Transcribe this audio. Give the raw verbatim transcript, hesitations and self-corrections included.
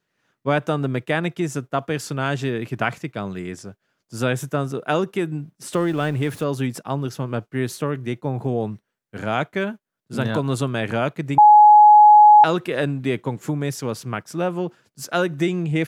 Waaruit dan de mechanic is dat dat personage gedachten kan lezen. Dus daar zit dan zo... Elke storyline heeft wel zoiets anders. Want met Prehistoric, die kon gewoon ruiken. Dus dan ja. konden ze met ruiken dingen... Elke, en die Kung Fu meester was max level. Dus elk ding heeft